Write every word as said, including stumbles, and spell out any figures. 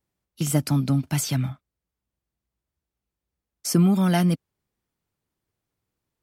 Ils attendent donc patiemment. Ce mourant-là n'est